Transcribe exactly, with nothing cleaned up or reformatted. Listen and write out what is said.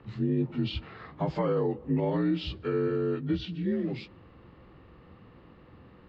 Ouvintes, Rafael, nós é, decidimos